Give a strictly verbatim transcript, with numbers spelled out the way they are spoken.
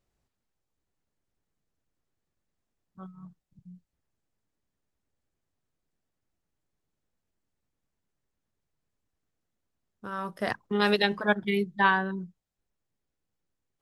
Ah. Ah, ok, non avete ancora organizzato.